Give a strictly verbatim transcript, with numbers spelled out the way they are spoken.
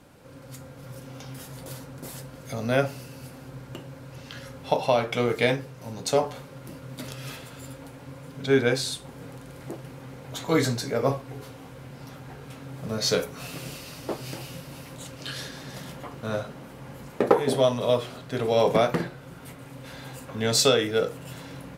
On there. Hot hide glue again on the top. Do this, squeeze them together, and that's it. Uh, here's one that I did a while back, and you'll see that